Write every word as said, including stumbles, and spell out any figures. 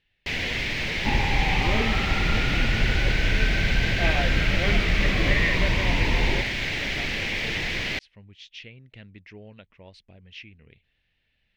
From which chain can be drawn across by machinery.